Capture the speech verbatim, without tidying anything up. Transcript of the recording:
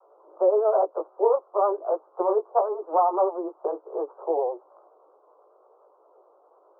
They are at the forefront of storytelling drama research is called.